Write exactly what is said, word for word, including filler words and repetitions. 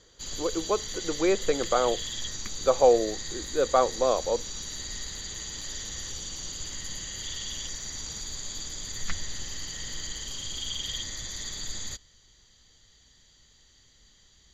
What, what the weird thing about the whole about Marbod?